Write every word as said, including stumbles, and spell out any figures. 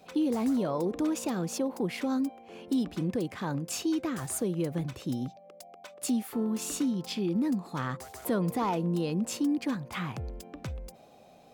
玉兰油多效修护霜，一瓶对抗七大岁月问题，肌肤细致嫩滑，总在年轻状态。